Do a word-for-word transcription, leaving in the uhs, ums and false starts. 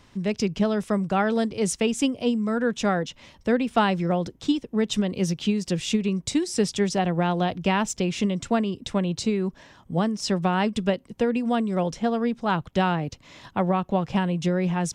Convicted killer from Garland is facing a murder charge. thirty-five-year-old Keith Richmond is accused of shooting two sisters at a Rowlett gas station in twenty twenty-two. One survived, but thirty-one-year-old Hillary Plauck died. A Rockwall County jury has